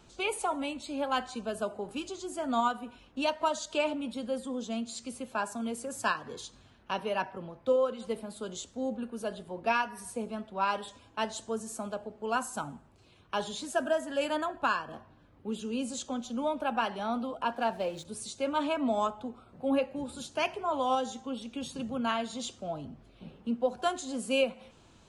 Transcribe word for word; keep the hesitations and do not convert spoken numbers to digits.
especialmente relativas ao covid dezenove e a quaisquer medidas urgentes que se façam necessárias. Haverá promotores, defensores públicos, advogados e serventuários à disposição da população. A justiça brasileira não para. Os juízes continuam trabalhando através do sistema remoto com recursos tecnológicos de que os tribunais dispõem. Importante dizer